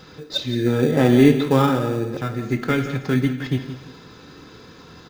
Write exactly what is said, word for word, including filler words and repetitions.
Tu es allé, toi, dans des écoles catholiques privées.